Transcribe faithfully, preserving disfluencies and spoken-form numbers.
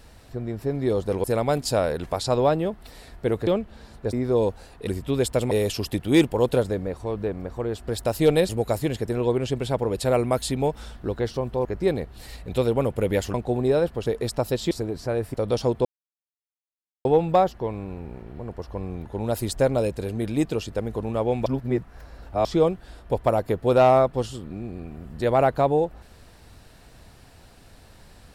de incendios del Gobierno de la Mancha el pasado año, pero que ha decidido la solicitud de estas eh, sustituir por otras de, mejor, de mejores prestaciones. Las vocaciones que tiene el Gobierno siempre es aprovechar al máximo lo que son todo lo que tiene. Entonces, bueno, previa a sus comunidades, pues esta cesión se, se ha decidido dos autobombas con, bueno, pues con, con una cisterna de tres mil litros y también con una bomba a opción, pues para que pueda pues llevar a cabo